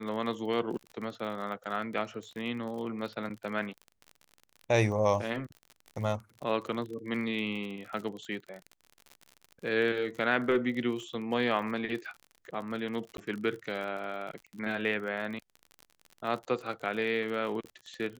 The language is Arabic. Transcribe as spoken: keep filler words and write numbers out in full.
لو أنا صغير قلت مثلا أنا كان عندي عشر سنين وأقول مثلا تمانية. ايوه اه. فاهم؟ تمام. اه كان أصغر مني حاجة بسيطة يعني. آه كان قاعد بقى بيجري وسط المية وعمال يضحك، عمال ينط في البركة كأنها لعبة يعني. قعدت أضحك عليه بقى وقلت في سر